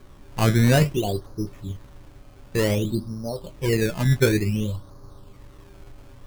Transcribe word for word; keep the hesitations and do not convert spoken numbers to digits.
I do not like cookies, so I did not order under the meal.